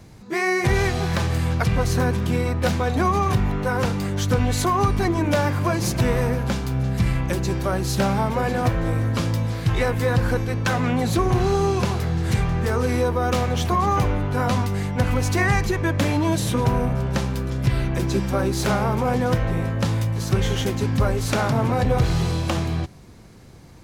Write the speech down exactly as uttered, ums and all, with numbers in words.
От посадки до полета, что несут они на хвосте, эти твои самолеты. Я вверх, а ты там внизу. Белые вороны, что там на хвосте тебе принесут. Эти твои самолеты, ты слышишь, эти твои самолеты.